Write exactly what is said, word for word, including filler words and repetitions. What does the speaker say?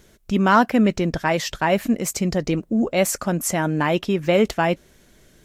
Die Marke mit den drei Streifen ist hinter dem U S-Konzern Nike weltweit